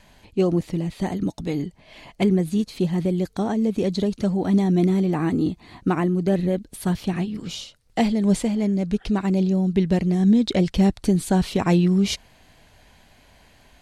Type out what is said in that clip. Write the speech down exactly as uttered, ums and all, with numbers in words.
يوم الثلاثاء المقبل. المزيد في هذا اللقاء الذي أجريته أنا منال العاني مع المدرب صافي عيوش. أهلا وسهلا بك معنا اليوم بالبرنامج الكابتن صافي عيوش.